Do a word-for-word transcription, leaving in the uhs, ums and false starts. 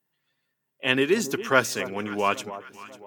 And it is depressing when you watch